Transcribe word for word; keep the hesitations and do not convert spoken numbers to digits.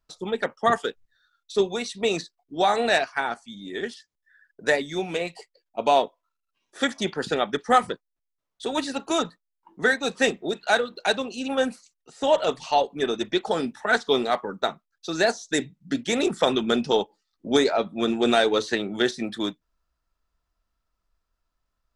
to make a profit. So which means one and a half years that you make about fifty percent of the profit. So which is a good, very good thing. I don't, I don't even thought of how, you know, the Bitcoin price going up or down. So that's the beginning fundamental way of when, when I was investing to